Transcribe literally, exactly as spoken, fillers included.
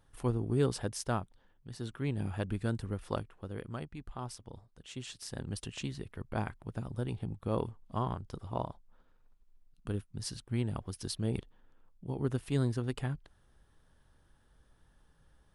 For the wheels had stopped. Missus Greenow had begun to reflect whether it might be possible that she should send Mister Cheesacre back without letting him go on to the Hall. But if Missus Greenow was dismayed, what were the feelings of the captain?